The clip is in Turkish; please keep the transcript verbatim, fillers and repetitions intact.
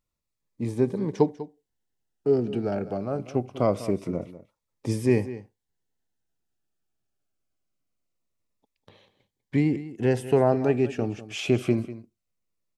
İzledin mi? Çok övdüler bana. Çok tavsiye ettiler. Dizi. Bir restoranda geçiyormuş. Bir şefin